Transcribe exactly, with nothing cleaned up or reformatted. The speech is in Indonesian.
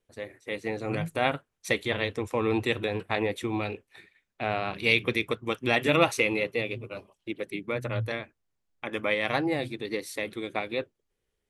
Saya, saya langsung daftar. Saya kira itu volunteer dan hanya cuman uh, ya ikut-ikut buat belajar lah saya niatnya gitu kan. Tiba-tiba ternyata ada bayarannya gitu. Jadi saya juga kaget.